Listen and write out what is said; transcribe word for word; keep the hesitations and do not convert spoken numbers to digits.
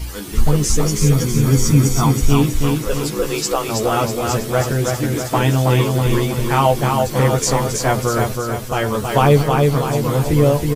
twenty sixteen L P that was released on Loud Music Records. Finally, re-album, favorite songs ever by Revival, Olympia.